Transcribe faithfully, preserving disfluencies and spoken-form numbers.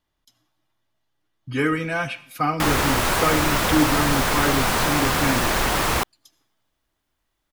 Gary Nash found that he was fighting two German pilots single-handed.